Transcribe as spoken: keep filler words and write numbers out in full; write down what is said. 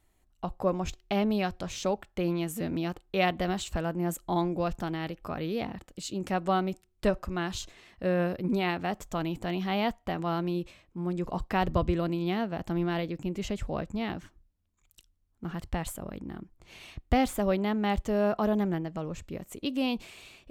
akkor most emiatt a sok tényező miatt érdemes feladni az angol tanári karriert, és inkább valami tök más ö, nyelvet tanítani helyette, valami mondjuk akár babiloni nyelvet, ami már egyébként is egy holt nyelv? Na hát persze, hogy nem. Persze, hogy nem, mert ö, arra nem lenne valós piaci igény,